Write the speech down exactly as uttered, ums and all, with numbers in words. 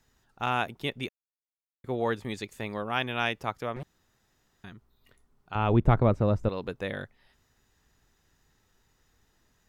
uh, get the awards music thing where Ryan and I talked about. Uh, we talk about Celeste a little bit there.